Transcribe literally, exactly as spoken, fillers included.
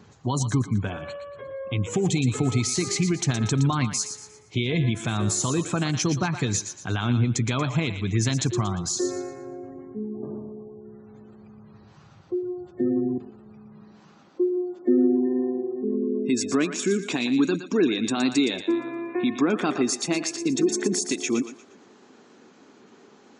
was Gutenberg. In fourteen forty-six, he returned to Mainz. Here he found solid financial backers, allowing him to go ahead with his enterprise. His breakthrough came with a brilliant idea. He broke up his text into its constituent